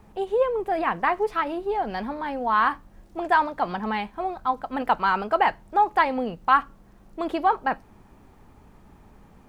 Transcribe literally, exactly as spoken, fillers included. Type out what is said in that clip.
ไอ้เหี้ยมึงจะอยากได้ผู้ชายเหี้ยแบบนั้นทำไมวะมึงจะเอามันกลับมาทำไมถ้ามึงเอามันกลับมามันก็แบบนอกใจมึงอีกปะมึงคิดว่าแบบ